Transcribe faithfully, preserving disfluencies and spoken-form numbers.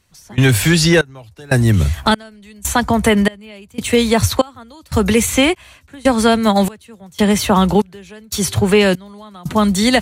Une fusillade mortelle à Nîmes. Un homme d'une cinquantaine d'années a été tué hier soir, un autre blessé. Plusieurs hommes en voiture ont tiré sur un groupe de jeunes qui se trouvaient non loin d'un point de deal.